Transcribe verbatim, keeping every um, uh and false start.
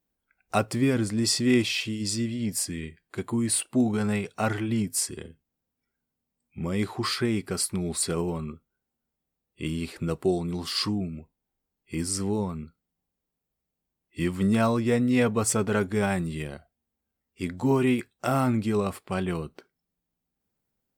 Отверзлись вещи и девицы, как у испуганной орлицы. Моих ушей коснулся он, и их наполнил шум и звон. И внял я небо содроганья, и горей ангелов полет.